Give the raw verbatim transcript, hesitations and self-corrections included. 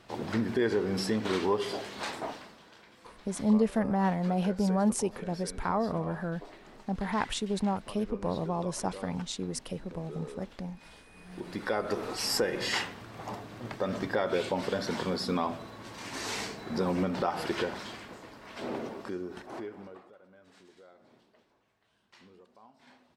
vinte e três a vinte e cinco de agosto. His indifferent manner may have been one secret of his power over her, and perhaps she was not capable of all the suffering she was capable of inflicting. O TICAD seis, portanto, TICAD é a Conferência Internacional de Desenvolvimento da África, que teve maioritariamente lugar no Japão.